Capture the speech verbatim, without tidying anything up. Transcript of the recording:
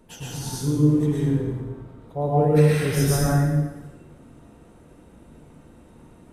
Seguro que cobrem e saem